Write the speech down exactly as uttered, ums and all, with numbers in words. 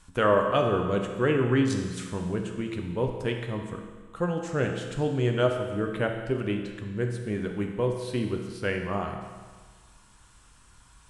There are other, much greater reasons from which we can both take comfort. Colonel Trench told me enough of your captivity to convince me that we both see with the same eye.